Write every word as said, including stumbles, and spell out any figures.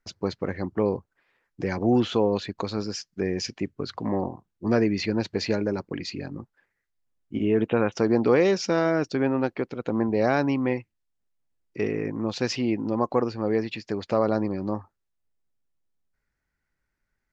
pues, por ejemplo, de abusos y cosas de, es- de ese tipo. Es como una división especial de la policía, ¿no? Y ahorita la estoy viendo esa, estoy viendo una que otra también de anime. Eh, no sé si, no me acuerdo si me habías dicho si te gustaba el anime o no.